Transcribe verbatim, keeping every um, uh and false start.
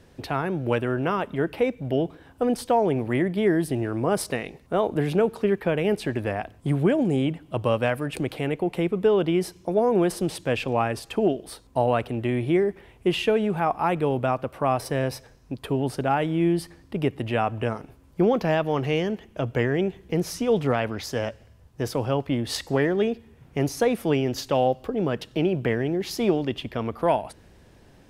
time whether or not you're capable of installing rear gears in your Mustang. Well, there's no clear-cut answer to that. You will need above average mechanical capabilities along with some specialized tools. All I can do here is show you how I go about the process and tools that I use to get the job done. You want to have on hand a bearing and seal driver set. This will help you squarely and safely install pretty much any bearing or seal that you come across.